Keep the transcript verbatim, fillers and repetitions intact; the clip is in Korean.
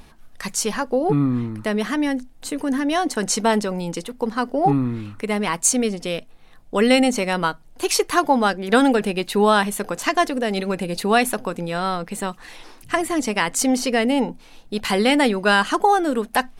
같이 하고 음. 그다음에 하면 출근하면 전 집안 정리 이제 조금 하고 음. 그다음에 아침에 이제 원래는 제가 막 택시 타고 막 이러는 걸 되게 좋아했었고 차 가지고 다니는 걸 되게 좋아했었거든요. 그래서 항상 제가 아침 시간은 이 발레나 요가 학원으로 딱